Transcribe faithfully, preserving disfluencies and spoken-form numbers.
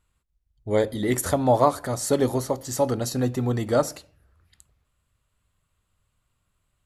Ouais, il est extrêmement rare qu'un seul est ressortissant de nationalité monégasque.